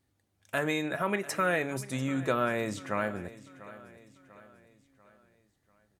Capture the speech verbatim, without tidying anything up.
I mean, how many times do you guys drive in the